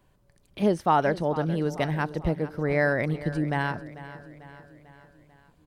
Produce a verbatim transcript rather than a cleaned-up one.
his father his told father him he was going to have to pick a career and he could do math.